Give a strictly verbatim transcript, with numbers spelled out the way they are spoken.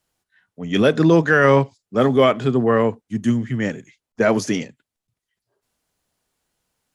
When you let the little girl, let them go out into the world, you doom humanity. That was the end.